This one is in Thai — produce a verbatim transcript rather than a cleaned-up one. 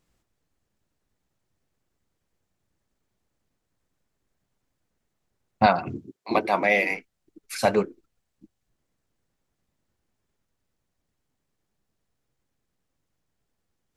อ่ามันทำให้สะดุด